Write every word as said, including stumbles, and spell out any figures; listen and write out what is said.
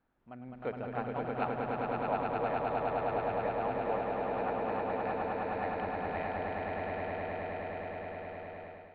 มันเกิดจากการต้องกลับก่อนด้วยน้องบน